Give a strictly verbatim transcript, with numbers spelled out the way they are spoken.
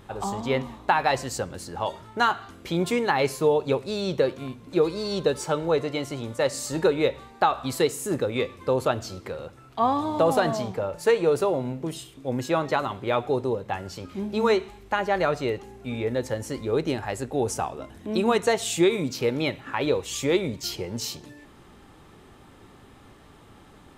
的时间大概是什么时候？那平均来说，有意义的与有意义的称谓这件事情，在十个月到一岁四个月都算及格。哦，都算及格，所以有时候我们不，我们希望家长不要过度的担心，嗯、因为大家了解语言的层次有一点还是过少了，嗯、因为在学语前面还有学语前期。